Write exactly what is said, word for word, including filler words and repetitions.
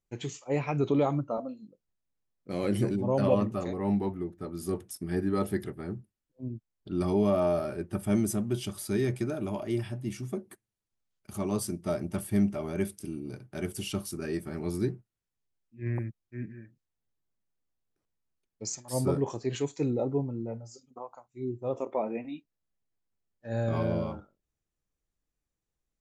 هتشوف اي حد تقول له يا عم انت عامل اه ال- ال- مروان اه بابلو، بتاع فاهم؟ مروان بابلو بتاع بالظبط، ما هي دي بقى الفكره، فاهم؟ مم. اللي هو انت فاهم مثبت شخصيه كده، اللي هو اي حد يشوفك خلاص انت انت فهمت او عرفت ال... عرفت الشخص ده ايه، فاهم قصدي؟ مم. مم. بس مروان بس بابلو خطير. شفت الالبوم اللي نزله اللي هو كان فيه ثلاث اربع اغاني؟ اه آه